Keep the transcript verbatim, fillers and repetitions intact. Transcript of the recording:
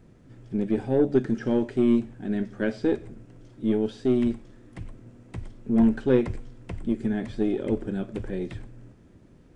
And if you hold the control key and then press it, you will see one click you can actually open up the page.